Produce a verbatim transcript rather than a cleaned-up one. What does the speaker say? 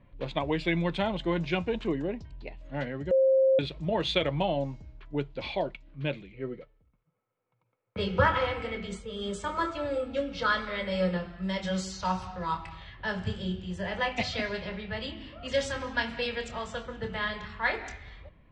let's not waste any more time. Let's go ahead and jump into it. You ready? Yes. All right, here we go. Is Morissette Amon with the Heart medley. Here we go. But I am gonna be singing somewhat yung, yung genre na yun of medyo soft rock of the eighties that I'd like to share with everybody. These are some of my favorites also from the band Heart.